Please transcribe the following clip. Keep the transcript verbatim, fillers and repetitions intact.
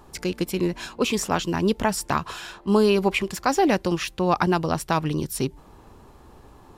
Екатерина очень сложна, непроста. Мы, в общем-то, сказали о том, что она была ставленницей